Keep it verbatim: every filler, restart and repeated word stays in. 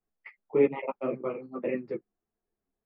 kuliner yang paling paling modern tuh.